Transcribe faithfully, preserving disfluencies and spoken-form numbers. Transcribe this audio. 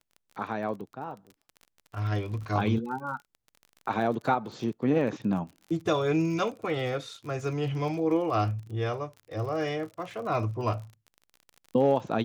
Arraial do Cabo. Arraial do Cabo. Aí lá, Arraial do Cabo, você conhece? Não. Então, eu não conheço, mas a minha irmã morou lá. E ela, ela é apaixonada por lá. Nossa, aí